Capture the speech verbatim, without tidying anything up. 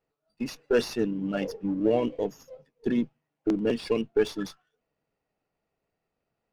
This person might be one of the three pre-mentioned persons